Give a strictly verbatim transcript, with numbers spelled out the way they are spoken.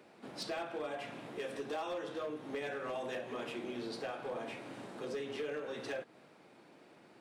Stopwatch, if the dollars don't matter all that much, you can use a stopwatch because they generally tend